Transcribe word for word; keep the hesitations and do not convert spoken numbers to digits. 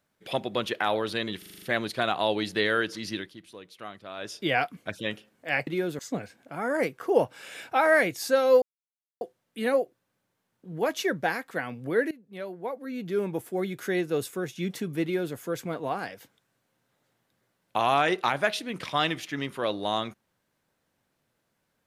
pump a bunch of hours in and your family's kind of always there, it's easy to keep like strong ties. Yeah. I think. Videos are excellent. All right, cool. All right. So, you know, what's your background? Where did, you know, what were you doing before you created those first YouTube videos or first went live? I, I've actually been kind of streaming for a long